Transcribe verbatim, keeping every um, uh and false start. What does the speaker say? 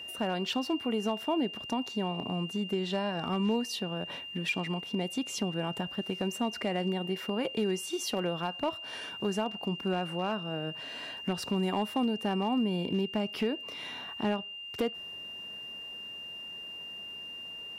Alors une chanson pour les enfants, mais pourtant qui en, en dit déjà un mot sur le changement climatique, si on veut l'interpréter comme ça, en tout cas l'avenir des forêts, et aussi sur le rapport aux arbres qu'on peut avoir euh, lorsqu'on est enfant notamment, mais, mais pas que. Alors peut-être